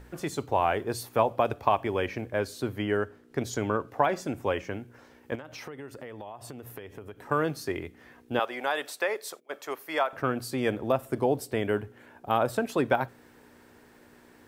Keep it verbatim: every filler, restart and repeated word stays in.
Currency supply is felt by the population as severe consumer price inflation, and that triggers a loss in the faith of the currency. Now, the United States went to a fiat currency and left the gold standard uh, essentially back